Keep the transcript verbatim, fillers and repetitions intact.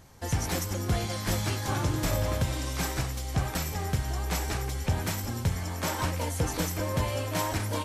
It's just a way that could become more. Well, I guess it's just the way that